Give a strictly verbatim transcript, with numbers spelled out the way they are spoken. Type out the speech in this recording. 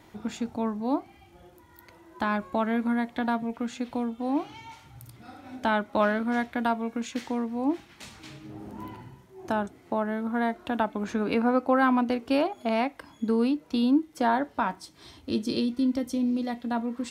Crochet করব, তারপরের ঘরে একটা ডাবল ক্রোশে করব, তারপরের ঘরে একটা ডাবল ক্রোশে করব, তারপরের ঘরে একটা ডাবল ক্রোশে করব। এভাবে করে আমাদেরকে এক দুই তিন চার পাঁচ এই যে এই তিনটা চেইন মিলে একটা ডাবল ক্রোশে